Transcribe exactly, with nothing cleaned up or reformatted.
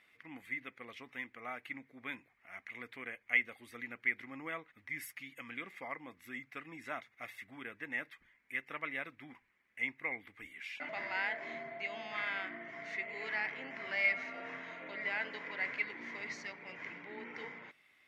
promovida pela J M P L A aqui no Cubango. A preletora Aida Rosalina Pedro Manuel disse que a melhor forma de eternizar a figura de Neto é trabalhar duro em prol do país. Falar de uma figura indelével, olhando por aquilo que foi seu contributo.